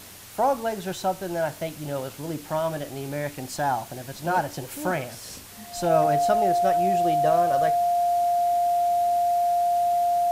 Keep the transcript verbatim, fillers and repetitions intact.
Frog legs are something that I think, you know, is really prominent in the American South, and if it's not, it's in France. So it's something that's not usually done. I'd like